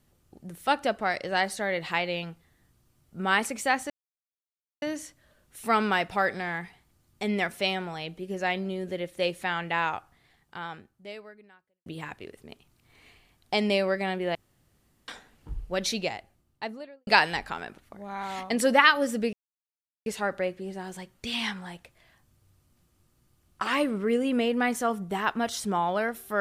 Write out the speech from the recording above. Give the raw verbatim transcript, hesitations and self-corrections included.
the fucked up part is I started hiding my successes from my partner and their family because I knew that if they found out, um, they were not going to be happy with me. And they were going to be like, what'd she get? I've literally gotten that comment before. Wow. And so that was the biggest heartbreak because I was like, damn, like, I really made myself that much smaller for